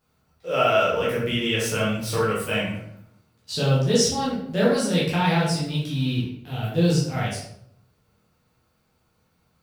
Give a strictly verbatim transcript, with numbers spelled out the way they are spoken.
Uh, like a B D S M sort of thing. So this one, there was a Kai Hatsumiki, uh, there was, all right.